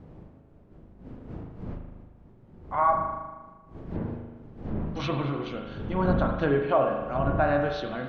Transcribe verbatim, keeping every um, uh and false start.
啊，不是不是不是，因为她长得特别漂亮，然后呢大家都喜欢